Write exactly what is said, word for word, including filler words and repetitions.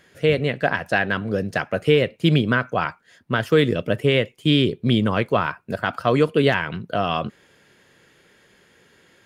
ประเทศเนี่ยก็อาจจะนำเงินจากประเทศที่มีมากกว่ามาช่วยเหลือประเทศที่มีน้อยกว่านะครับเขายกตัวอย่างเอ่อ